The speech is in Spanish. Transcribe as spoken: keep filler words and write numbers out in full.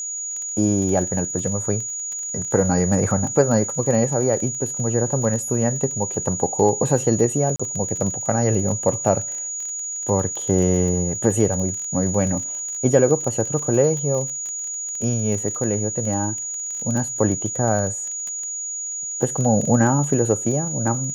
y al final pues yo me fui, eh, pero nadie me dijo nada, pues nadie, como que nadie sabía, y pues como yo era tan buen estudiante, como que tampoco, o sea, si él decía algo, como que tampoco a nadie le iba a importar, porque pues sí, era muy, muy bueno. Y ya luego pasé a otro colegio, y ese colegio tenía unas políticas, pues como una filosofía, una